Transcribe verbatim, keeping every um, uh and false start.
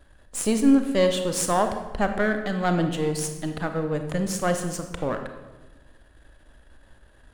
Season the fish with salt, pepper, and lemon juice and cover with thin slices of pork.